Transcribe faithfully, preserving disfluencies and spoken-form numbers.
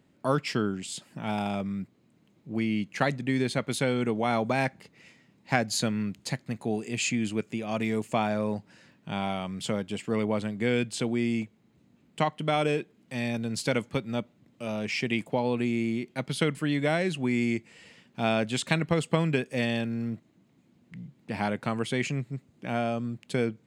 archers. Um, we tried to do this episode a while back, had some technical issues with the audio file, um, so it just really wasn't good. So we talked about it, and instead of putting up a shitty quality episode for you guys, we uh, just kind of postponed it and had a conversation um, to